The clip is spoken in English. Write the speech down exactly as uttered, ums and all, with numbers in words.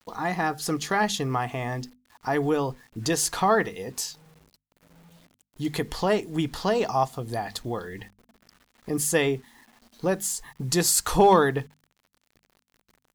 I have some trash in my hand. I will discard it. You could play, we play off of that word and say, let's discord